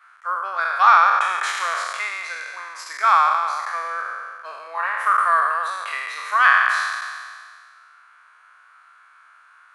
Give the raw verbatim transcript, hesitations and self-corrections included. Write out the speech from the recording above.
Purple and violet to express kings and queens to God was the color of mourning for cardinals and kings of France.